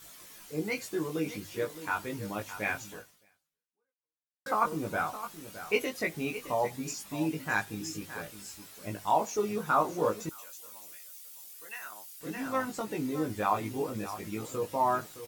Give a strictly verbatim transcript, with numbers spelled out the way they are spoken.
It makes the relationship happen much faster. Talking about it's a technique called the speed hacking sequence, and I'll show you how it works in just a moment. For now, if you learned something new and valuable in this video so far,